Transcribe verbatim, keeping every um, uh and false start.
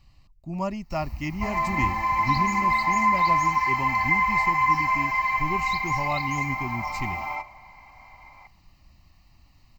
কুমারী তার কেরিয়ার জুড়ে বিভিন্ন ফিল্ম ম্যাগাজিন এবং বিউটি সোপগুলিতে প্রদর্শিত হওয়া নিয়মিত মুখ ছিলেন।